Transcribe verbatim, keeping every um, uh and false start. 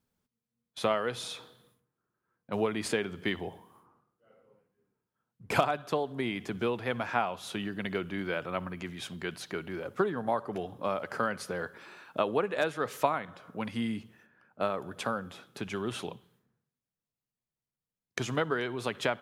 Cyrus. And what did he say to the people? God told me to build him a house, so you're going to go do that, and I'm going to give you some goods to go do that. Pretty remarkable uh, occurrence there. Uh, what did Ezra find when he uh, returned to Jerusalem? Because remember, it was like chapter